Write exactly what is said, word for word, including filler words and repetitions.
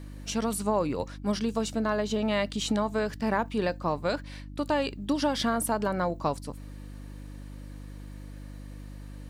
rozwoju, możliwość wynalezienia jakichś nowych terapii lekowych, tutaj duża szansa dla naukowców.